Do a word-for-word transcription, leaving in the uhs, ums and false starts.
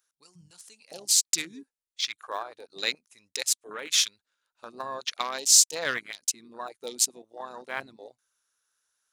"Will nothing else do?" she cried at length in desperation, her large eyes staring at him like those of a wild animal.